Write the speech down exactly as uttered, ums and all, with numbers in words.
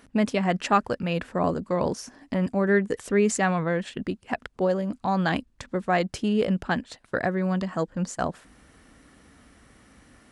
Mitya had chocolate made for all the girls, and ordered that three samovars should be kept boiling all night to provide tea and punch for everyone to help himself.